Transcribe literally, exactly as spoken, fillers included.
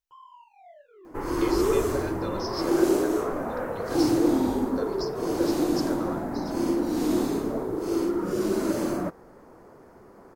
És membre de la Societat Catalana de Publicació de l'Institut d'Estudis Catalans.